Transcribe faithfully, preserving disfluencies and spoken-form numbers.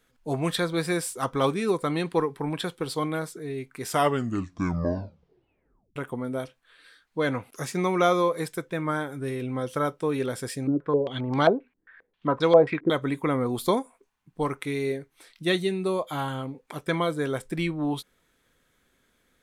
o muchas veces aplaudido también por, por muchas personas eh, que saben del tema. Recomendar. Bueno, haciendo a un lado este tema del maltrato y el asesinato animal, me atrevo a decir que la película me gustó, porque ya yendo a, a temas de las tribus,